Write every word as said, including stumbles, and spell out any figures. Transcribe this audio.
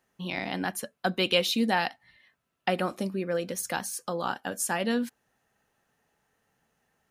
here. And that's a big issue that I don't think we really discuss a lot outside of